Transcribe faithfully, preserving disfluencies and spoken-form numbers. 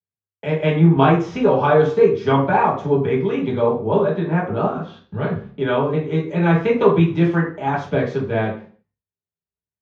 And and you might see Ohio State jump out to a big lead. You go, "Well, that didn't happen to us." Right. You know, it it and I think there'll be different aspects of that